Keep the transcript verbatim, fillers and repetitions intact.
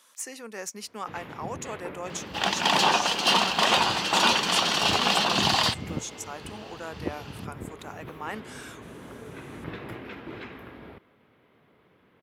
und er ist nicht nur ein Autor der deutschen Süddeutschen Zeitung oder der Frankfurter Allgemeinen.